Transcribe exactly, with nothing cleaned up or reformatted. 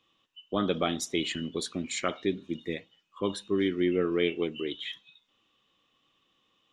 Wondabyne station was constructed with the Hawkesbury River Railway Bridge.